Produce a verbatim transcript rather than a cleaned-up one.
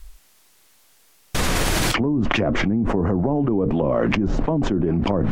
Closed captioning for Geraldo at Large is sponsored in part